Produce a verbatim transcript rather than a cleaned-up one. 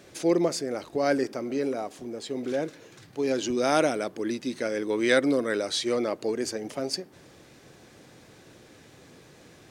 Formas en las cuales también la Fundación Blair puede ayudar a la política del gobierno en relación a pobreza e infancia.